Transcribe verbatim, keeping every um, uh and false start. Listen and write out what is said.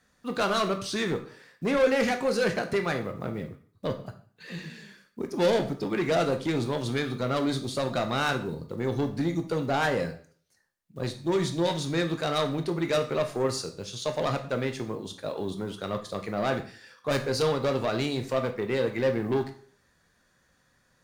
do canal, não é possível. Nem olhei, já, já tem mais membro. Muito bom, muito obrigado aqui os novos membros do canal, Luiz Gustavo Camargo, também o Rodrigo Tandaia, mais dois novos membros do canal, muito obrigado pela força. Deixa eu só falar rapidamente os, os membros do canal que estão aqui na live. Corre Pezão, Eduardo Valim, Flávia Pereira, Guilherme Luque,